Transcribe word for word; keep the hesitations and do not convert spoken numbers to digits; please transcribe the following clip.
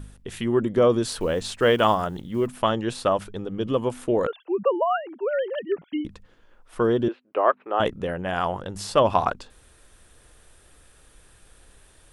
If you were to go this way, straight on, you would find yourself in the middle of a forest with the lion glaring at your feet, for it is dark night there now, and so hot.